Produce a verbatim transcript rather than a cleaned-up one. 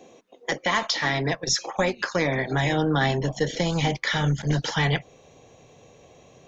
At that time, it was quite clear in my own mind that the thing had come from the planet